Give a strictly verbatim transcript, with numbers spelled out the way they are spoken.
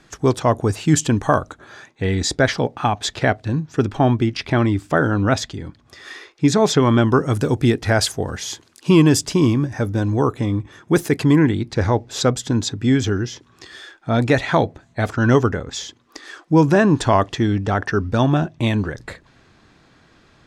We'll talk with Houston Park, a special ops captain for the Palm Beach County Fire and Rescue. He's also a member of the Opiate Task Force. He and his team have been working with the community to help substance abusers uh, get help after an overdose. We'll then talk to Doctor Belma Andrick.